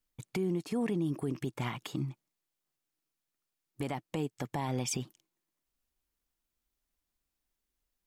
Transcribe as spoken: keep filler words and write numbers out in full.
ne tyynyt juuri niin kuin pitääkin. Vedä peitto päällesi.